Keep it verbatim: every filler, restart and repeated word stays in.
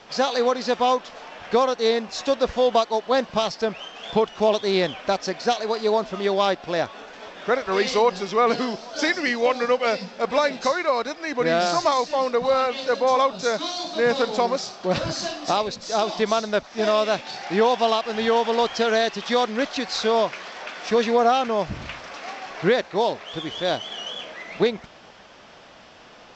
Exactly what he's about. Got it in, stood the fullback up, went past him, put quality in. That's exactly what you want from your wide player. Credit to Rhys Oates as well, who seemed to be wandering up a, a blind corridor, didn't he? But yeah. he somehow found a word, the ball out to Nathan Thomas. Well, I was, I was demanding the, you know, the, the overlap and the overload to, uh, to Jordan Richards. So shows you what I know. Great goal, to be fair. Wing.